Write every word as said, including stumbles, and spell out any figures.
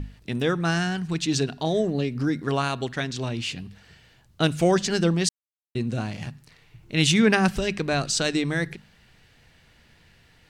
in their mind, which is an only Greek reliable translation. Unfortunately, they're missing in that. And as you and I think about, say, the American,